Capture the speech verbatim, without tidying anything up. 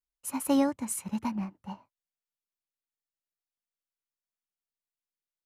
させようとするだなんて。